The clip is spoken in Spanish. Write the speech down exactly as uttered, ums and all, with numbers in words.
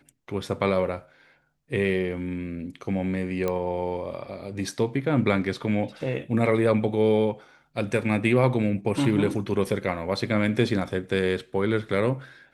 como esta palabra, em, como medio ah, distópica, en plan que es como Sí. una realidad un poco alternativa o como un posible Ujú. futuro cercano. Básicamente, sin hacerte spoilers, claro,